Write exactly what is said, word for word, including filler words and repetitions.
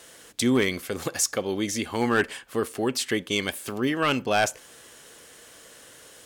doing for the last couple of weeks. He homered for a fourth straight game, a three-run blast.